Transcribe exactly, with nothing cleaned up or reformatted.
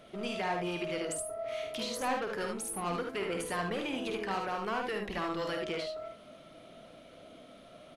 ilerleyebiliriz. Kişisel bakım, sağlık ve beslenme ile ilgili kavramlar da ön planda olabilir.